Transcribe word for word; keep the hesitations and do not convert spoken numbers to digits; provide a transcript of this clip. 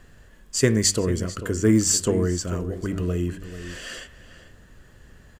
send these stories out, because these stories are what we believe